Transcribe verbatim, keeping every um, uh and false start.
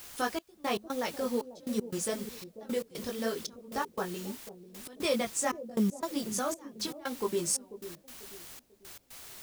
và cách thức này mang lại cơ hội cho nhiều người dân, tạo điều kiện thuận lợi trong công tác quản lý. Vấn đề đặt ra cần xác định rõ ràng chức năng của biển số